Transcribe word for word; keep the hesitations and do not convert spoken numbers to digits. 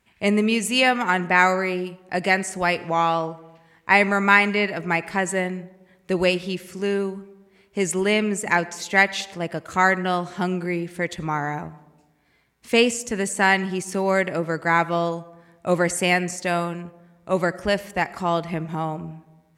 In the museum on Bowery, against White Wall, I am reminded of my cousin, the way he flew, his limbs outstretched like a cardinal hungry for tomorrow. Face to the sun, he soared over gravel, over sandstone, over cliff that called him home.